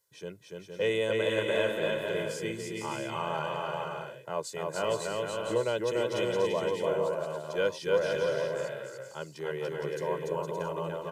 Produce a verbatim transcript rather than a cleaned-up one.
A M and F M A C I I. Halcyon House, you're not changing your lifestyle, just your address. I'm Jerry Edwards on County.